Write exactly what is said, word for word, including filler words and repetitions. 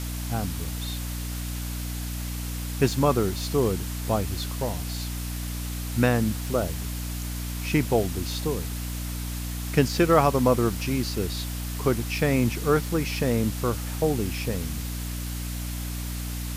Ambrose. His mother stood by his cross. Men fled. She boldly stood. Consider how the mother of Jesus could change earthly shame for holy shame.